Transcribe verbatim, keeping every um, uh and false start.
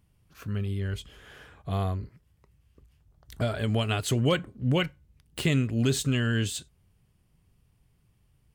for many years, um, uh, and whatnot. So what what can listeners